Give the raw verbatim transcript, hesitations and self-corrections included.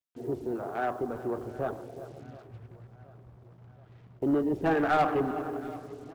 حسن العاقبة والختام. إن الإنسان العاقل